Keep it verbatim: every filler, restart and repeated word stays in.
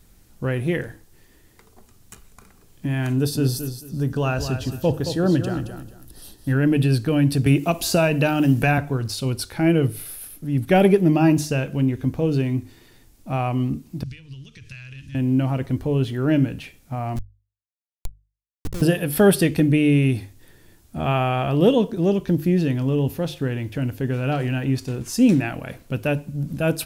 right here. And this is the glass that you focus your image on. Your image is going to be upside down and backwards, so it's kind of, you've got to get in the mindset when you're composing um, to be able to look at that and, and know how to compose your image. Um, at first it can be uh, a little, a little confusing, a little frustrating trying to figure that out. You're not used to seeing that way, but that that's